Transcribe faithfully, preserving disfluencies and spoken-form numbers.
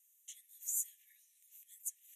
of several movements of